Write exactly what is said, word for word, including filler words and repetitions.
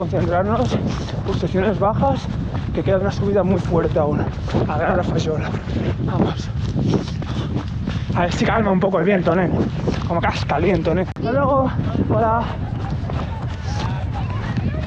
Concentrarnos, pulsaciones bajas, que queda una subida muy fuerte aún. A Gran Rafajol. Vamos. A ver si calma un poco el viento, ¿eh? Como casca el viento, ¿eh? Hasta luego. Hola.